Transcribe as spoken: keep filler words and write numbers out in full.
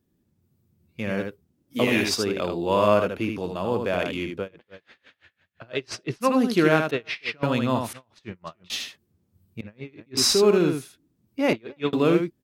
you know, obviously a lot of people know about you, but uh, it's it's not like you're out there showing off too much. You know, you're sort of, yeah, you're, you're low